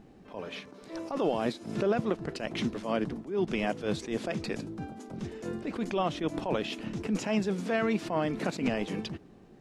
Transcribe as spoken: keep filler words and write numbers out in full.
polish. Otherwise, the level of protection provided will be adversely affected. Liquid Glass Shield polish contains a very fine cutting agent